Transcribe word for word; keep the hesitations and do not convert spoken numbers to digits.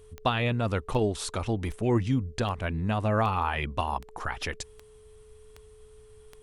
Buy another coal scuttle before you dot another I, Bob Cratchit.